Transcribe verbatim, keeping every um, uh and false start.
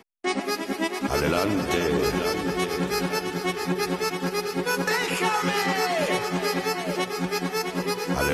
Adelante. Déjame.